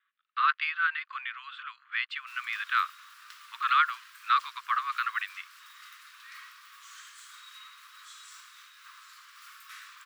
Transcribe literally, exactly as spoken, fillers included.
ఆ తీరానే కొన్ని రోజులు వేచి ఉన్న మీదట ఒకనాడు నాకొక పడవ కనబడింది.